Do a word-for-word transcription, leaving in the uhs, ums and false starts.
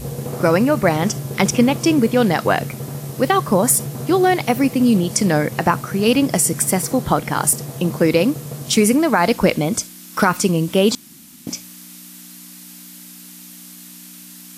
growing your brand, and connecting with your network. With our course, you'll learn everything you need to know about creating a successful podcast, including choosing the right equipment, crafting engagement,